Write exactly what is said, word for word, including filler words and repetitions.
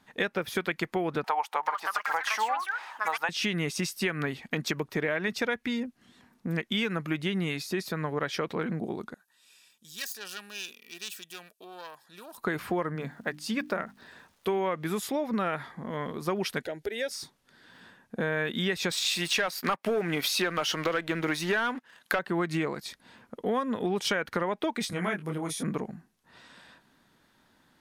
Это все-таки повод для того, чтобы обратиться к врачу, назначение системной антибактериальной терапии и наблюдение, естественно, у врача-отоларинголога. Если же мы речь ведем о легкой форме отита, то, безусловно, заушный компресс. И я сейчас, сейчас напомню всем нашим дорогим друзьям, как его делать. Он улучшает кровоток и снимает болевой синдром.